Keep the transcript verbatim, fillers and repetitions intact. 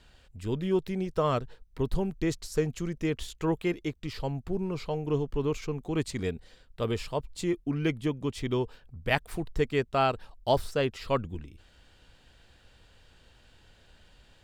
যদিও তিনি তাঁর প্রথম টেস্ট সেঞ্চুরিতে স্ট্রোকের একটি সম্পূর্ণ সংগ্রহ প্রদর্শন করেছিলেন, তবে সবচেয়ে উল্লেখযোগ্য ছিল ব্যাকফুট থেকে তাঁর অফ সাইড শটগুলি।